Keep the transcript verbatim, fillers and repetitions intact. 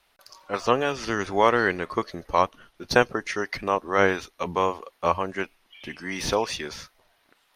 As long as there is water in the cooking pot, the temperature cannot rise above a hundred degrees Celsius.